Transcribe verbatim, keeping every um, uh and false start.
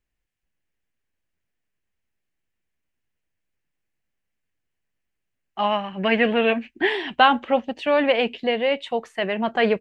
Ah, bayılırım. Ben profiterol ve ekleri çok severim. Hatta